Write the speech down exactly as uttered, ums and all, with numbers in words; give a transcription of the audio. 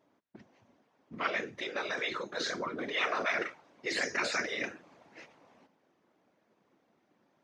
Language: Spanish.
Valentina le dijo que se volverían a ver y se casarían.